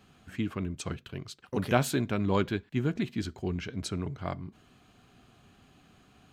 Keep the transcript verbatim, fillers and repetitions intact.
viel von dem Zeug trinkst. Und okay. das sind dann Leute, die wirklich diese chronische Entzündung haben.